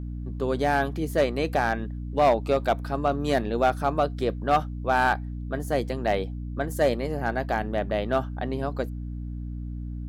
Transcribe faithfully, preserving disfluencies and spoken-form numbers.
ตัวอย่างที่ใช้ในการเว้าเกี่ยวกับคำว่าเมียนหรือว่าคำว่าเก็บเนาะว่ามันใช้จังได๋มันใช้ในสถานการณ์แบบใดเนาะอันนี้เฮาก็